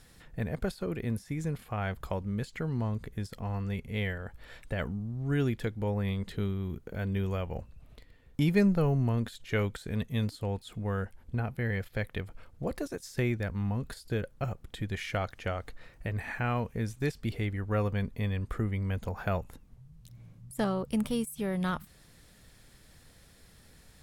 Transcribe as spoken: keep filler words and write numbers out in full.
an episode in season five called Mister Monk is on the air that really took bullying to a new level. Even though Monk's jokes and insults were not very effective, what does it say that Monk stood up to the shock jock, and how is this behavior relevant in improving mental health? So, in case you're not